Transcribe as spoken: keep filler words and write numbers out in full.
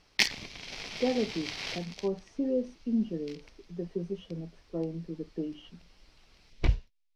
Cavities can cause serious injuries, the physician explained to the patient.